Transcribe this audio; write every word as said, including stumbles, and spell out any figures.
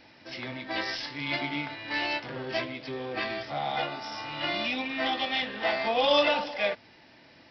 Fioni possibili, progenitori falsi, un nodo nella gola scarsa.